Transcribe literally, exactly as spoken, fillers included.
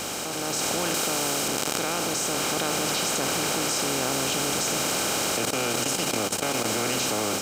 Насколько градусов в разных частях Якутии она же выросла? Это действительно странно говорить, что